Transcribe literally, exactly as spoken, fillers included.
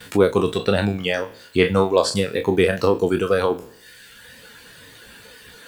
jako do Tottenhamu měl jednou vlastně jako během toho covidového